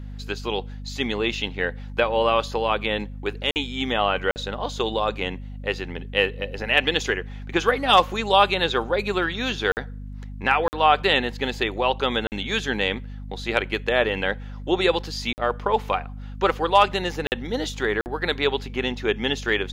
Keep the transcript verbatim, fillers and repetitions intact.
this little simulation here that will allow us to log in with any email address and also log in as, admin, as an administrator. Because right now, if we log in as a regular user, now we're logged in, it's going to say welcome and then the username. We'll see how to get that in there. We'll be able to see our profile. But if we're logged in as an administrator, we're going to be able to get into administrative